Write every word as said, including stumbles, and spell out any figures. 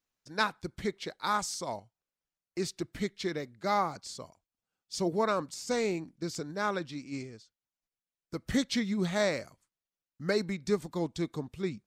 not the picture I saw. It's the picture that God saw. So what I'm saying, this analogy is, the picture you have may be difficult to complete,